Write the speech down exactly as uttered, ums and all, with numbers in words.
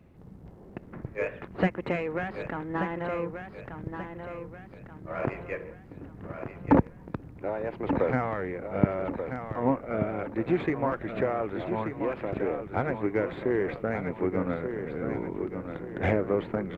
Yes. Secretary Rusk yes. on nine oh. Rusk yes. on nine oh. All right, he's getting it. All right, he's getting it. Uh, yes, Mister President. How are you? Uh, uh, did you see Marcus Childs this morning? Yes, I did. I think we got a serious thing if we're going to uh, have those things